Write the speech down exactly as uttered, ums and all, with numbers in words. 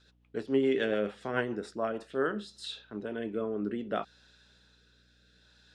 Let me uh, find the slide first, and then I go and read that.